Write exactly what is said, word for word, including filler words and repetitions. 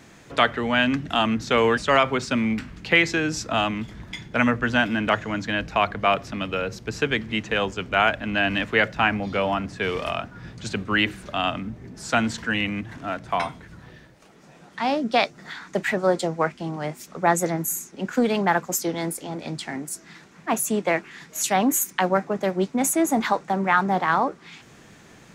Doctor Nguyen. Um, so we'll start off with some cases um, that I'm going to present, and then Doctor Nguyen's going to talk about some of the specific details of that. And then if we have time, we'll go on to uh, just a brief um, sunscreen uh, talk. I get the privilege of working with residents, including medical students and interns. I see their strengths, I work with their weaknesses and help them round that out.